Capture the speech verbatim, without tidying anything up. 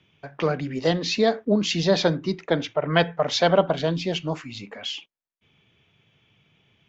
clarividència, un sisè sentit que ens permet percebre presències no físiques.